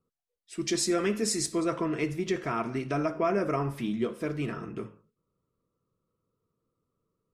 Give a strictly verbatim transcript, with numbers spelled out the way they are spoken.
Successivamente si sposa con Edvige Carli, dalla quale avrà un figlio, Ferdinando.